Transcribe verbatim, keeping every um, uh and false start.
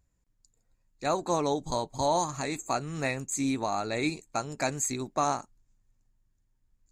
有個老婆婆喺粉嶺志華里等緊小巴